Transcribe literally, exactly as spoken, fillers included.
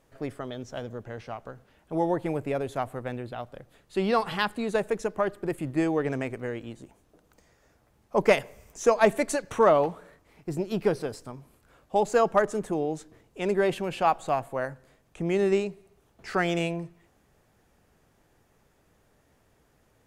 from inside of Repair Shopper. And we're working with the other software vendors out there. So you don't have to use iFixit Parts, but if you do, we're going to make it very easy. OK, so iFixit Pro is an ecosystem: wholesale parts and tools, integration with shop software, community, training,